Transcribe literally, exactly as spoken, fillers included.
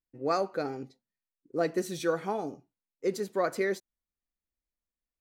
welcomed like this is your home. It just brought tears